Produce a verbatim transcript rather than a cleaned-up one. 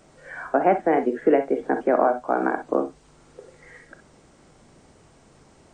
a hetvenedik születésnapja alkalmából.